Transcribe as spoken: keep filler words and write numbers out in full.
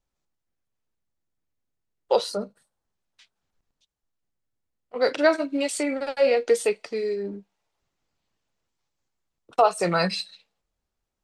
Poxa, ok, por acaso não tinha essa ideia, pensei que falassem mais.